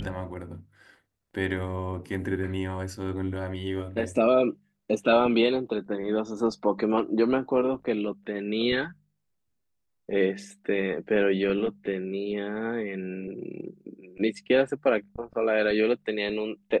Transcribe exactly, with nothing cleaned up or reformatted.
no me acuerdo. Pero qué entretenido eso con los amigos. De... Estaban, estaban bien entretenidos esos Pokémon. Yo me acuerdo que lo tenía, este, pero yo lo tenía en, ni siquiera sé para qué consola era, yo lo tenía en un,